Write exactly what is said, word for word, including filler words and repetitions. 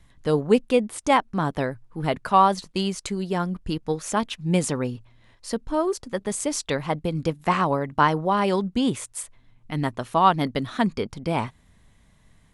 the wicked stepmother who had caused these two young people such misery, supposed that the sister had been devoured by wild beasts, and that the fawn had been hunted to death.